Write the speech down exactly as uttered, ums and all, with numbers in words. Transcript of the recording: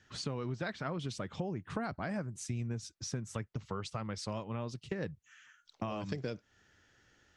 So it was actually, I was just like, holy crap, I haven't seen this since like the first time I saw it when I was a kid. Um, well, I think that